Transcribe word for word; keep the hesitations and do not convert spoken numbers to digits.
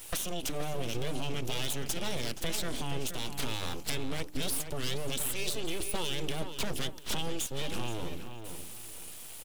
Personal tour with a new home advisor today at Fisher Homes dot com. And make this spring the season you find your perfect home sweet home.